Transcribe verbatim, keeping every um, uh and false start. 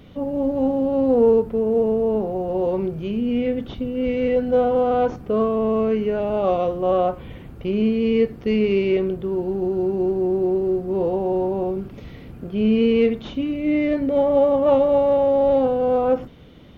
Обом дівчина стояла під тим дубом. Дівчина